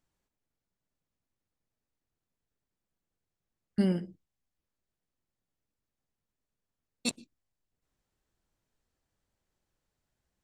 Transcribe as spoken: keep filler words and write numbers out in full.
Mm. Y-